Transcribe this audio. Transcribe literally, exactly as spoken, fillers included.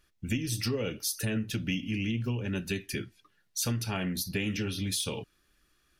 These drugs tend to be illegal and addictive, sometimes dangerously so.